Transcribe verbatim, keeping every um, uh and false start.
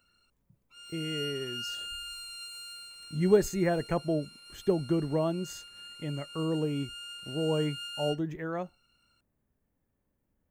is U S C had a couple still good runs in the early Roy Aldridge era.